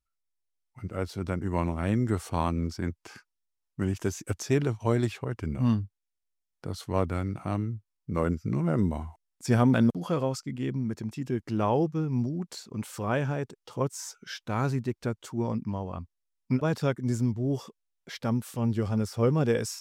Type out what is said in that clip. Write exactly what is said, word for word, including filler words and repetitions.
Und als wir dann über den Rhein gefahren sind, wenn ich das erzähle, heule ich heute noch. Hm. Das war dann am neunten November. Sie haben ein Buch herausgegeben mit dem Titel Glaube, Mut und Freiheit trotz Stasi-Diktatur und Mauer. Ein Beitrag in diesem Buch stammt von Johannes Holmer, der ist